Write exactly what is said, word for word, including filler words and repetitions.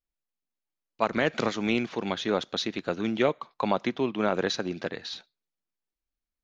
Permet resumir informació específica d'un lloc com a títol d'una adreça d'interès.